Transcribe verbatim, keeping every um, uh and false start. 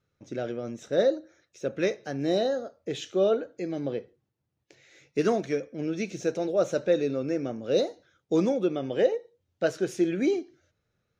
quand il est arrivé en Israël, qui s'appelait Aner, Eshkol et Mamré. Et donc, on nous dit que cet endroit s'appelle Enoné Mamré, au nom de Mamré, parce que c'est lui